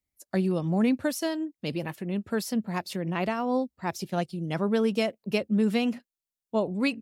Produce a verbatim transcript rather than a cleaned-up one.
Are you a morning person? Maybe an afternoon person? Perhaps you're a night owl. Perhaps you feel like you never really get, get moving. Well, re-